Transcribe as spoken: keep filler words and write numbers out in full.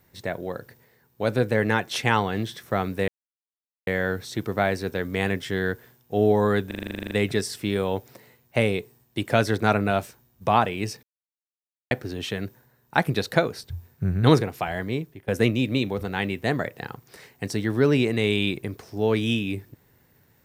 at work, whether they're not challenged from their, their supervisor, their manager, or they just feel, hey, because there's not enough bodies in my position, I can just coast. Mm-hmm. No one's going to fire me because they need me more than I need them right now. And so you're really in a employee